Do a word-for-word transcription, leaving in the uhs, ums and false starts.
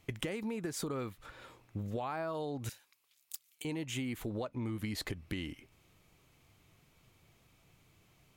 it gave me this sort of wild energy for what movies could be.